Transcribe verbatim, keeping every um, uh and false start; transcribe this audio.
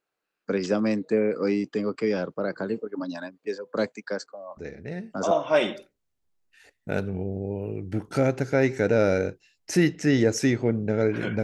Precisamente hoy tengo que viajar para Cali porque mañana empiezo prácticas como だよね。más あ、はい。あの、物価が高いから、ついつい安い方に流れ、流